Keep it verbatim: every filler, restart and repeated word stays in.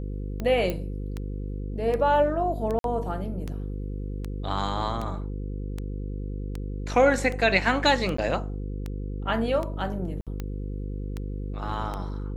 네, 네 발로 걸어 다닙니다. 아, 털 색깔이 한 가지인가요? 아니요, 아닙니다. 아,